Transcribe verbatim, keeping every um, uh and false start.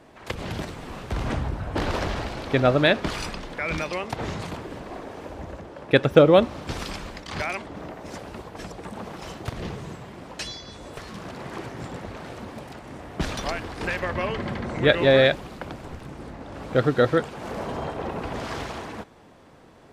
Get another man. Got another one. Get the third one. Got him. Alright, save our boat. Yeah, yeah, yeah, yeah. Go for it, go for it.